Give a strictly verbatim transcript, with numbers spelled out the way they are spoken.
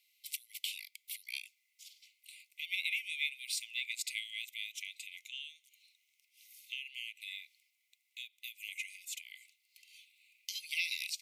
for a camp for me. I mean, any movie in which somebody gets terrorized by a giant tentacle, automatically, it, it would actually have to. Oh, yeah, it's